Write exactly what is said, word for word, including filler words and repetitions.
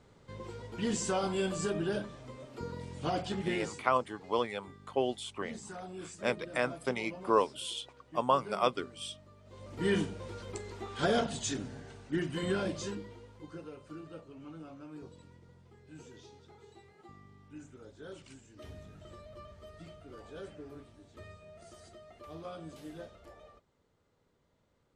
Bir saniyenize bile hakim He değiliz. encountered William Coldstream and Anthony Gross, among others. Bir hayat için, bir dünya için bu kadar fırıldak olmanın anlamı yok. Düz yaşayacağız. Düz duracağız, düz yürüyeceğiz. Dik duracağız, doğru gideceğiz. Allah'ın izniyle